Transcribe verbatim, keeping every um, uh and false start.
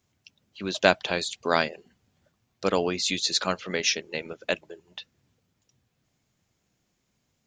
He was baptized Brian, but always used his confirmation name of Edmund.